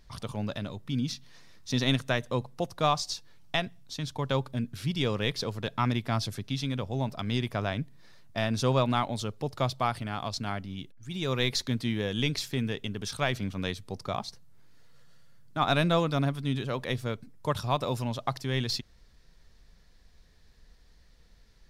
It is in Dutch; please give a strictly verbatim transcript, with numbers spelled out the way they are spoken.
achtergronden en opinies. Sinds enige tijd ook podcasts en sinds kort ook een videoreeks over de Amerikaanse verkiezingen, de Holland-Amerika-lijn. En zowel naar onze podcastpagina als naar die videoreeks kunt u uh, links vinden in de beschrijving van deze podcast. Nou, Arendo, dan hebben we het nu dus ook even kort gehad over onze actuele